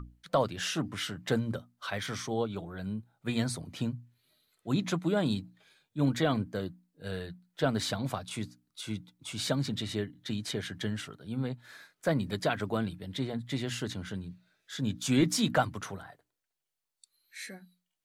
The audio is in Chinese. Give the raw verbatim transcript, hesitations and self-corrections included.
到底是不是真的，还是说有人危言耸听？我一直不愿意用这样的呃这样的想法去去去相信这些这一切是真实的，因为在你的价值观里边，这些这些事情是你是你绝技干不出来的。是，